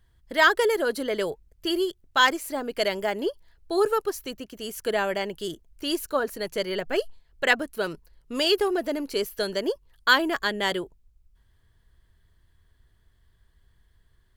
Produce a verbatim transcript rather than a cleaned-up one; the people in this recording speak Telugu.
రాగల రోజులలో తిరి పారిశ్రామిక రంగాన్ని పూర్వపు స్థితికి తీసుకురావడానికి తీసుకోవలసిన చర్యలపై ప్రభుత్వం మేధోమథనం చేస్తోందని ఆయన అన్నారు.